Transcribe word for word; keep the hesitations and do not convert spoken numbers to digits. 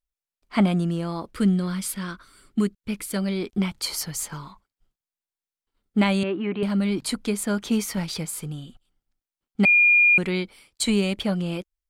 하나님이여 분노하사 뭇 백성을 낮추소서. 나의 유리함을 주께서 계수하셨으니 나의 를 주의 병에